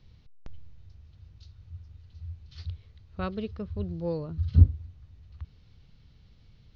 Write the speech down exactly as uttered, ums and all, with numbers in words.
фабрика футбола